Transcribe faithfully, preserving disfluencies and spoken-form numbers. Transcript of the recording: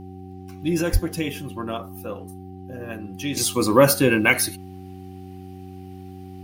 These expectations were not fulfilled, and Jesus was arrested and executed.